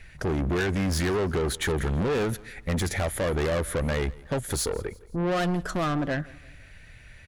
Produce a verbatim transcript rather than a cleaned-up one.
where these zero ghost children live and just how far they are from a health facility. One kilometer.